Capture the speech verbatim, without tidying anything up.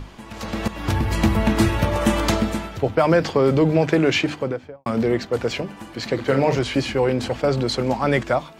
Pour permettre d'augmenter le chiffre d'affaires de l'exploitation, puisqu'actuellement je suis sur une surface de seulement un hectare.